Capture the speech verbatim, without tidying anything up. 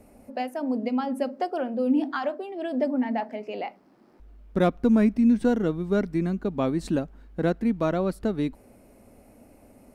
रुपयाचा मुद्देमाल जप्त करून दोन्ही आरोपींविरुद्ध गुन्हा दाखल केलाय। प्राप्त माहितीनुसार रविवार दिनांक बावीस ला रात्री बारा वाजता वेग